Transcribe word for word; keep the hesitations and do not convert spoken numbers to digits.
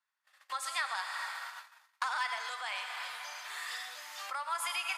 Maksudnya apa? Oh, ada lupa ya? Promosi dikit